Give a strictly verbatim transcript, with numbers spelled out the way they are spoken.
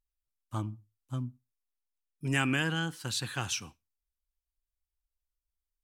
Παμ, παμ. Μια μέρα θα σε χάσω.